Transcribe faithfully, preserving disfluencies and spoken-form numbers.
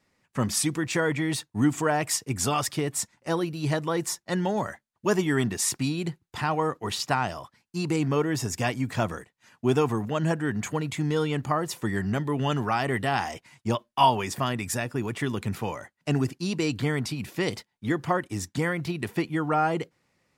From superchargers, roof racks, exhaust kits, L E D headlights, and more. Whether you're into speed, power, or style, eBay Motors has got you covered. With over one hundred twenty-two million parts for your number one ride or die, you'll always find exactly what you're looking for. And with eBay Guaranteed Fit, your part is guaranteed to fit your ride